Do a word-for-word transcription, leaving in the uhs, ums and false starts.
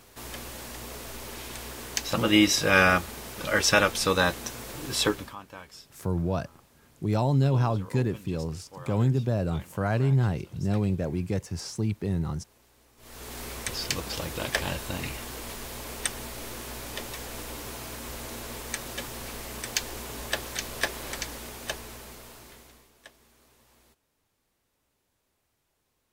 Some of these uh, are set up so that certain contacts... For what? We all know how good it feels going to bed on Friday night knowing that we get to sleep in on... This looks like that kind of thing.